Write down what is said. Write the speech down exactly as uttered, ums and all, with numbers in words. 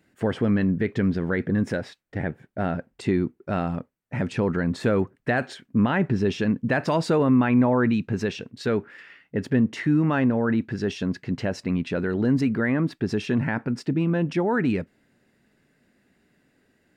force women victims of rape and incest to have uh, to uh, have children. So that's my position. That's also a minority position. So it's been two minority positions contesting each other. Lindsey Graham's position happens to be majority of